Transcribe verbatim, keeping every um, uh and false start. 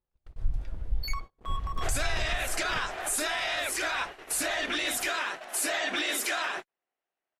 ЦСКА! ЦСКА! Цель близка! Цель близка!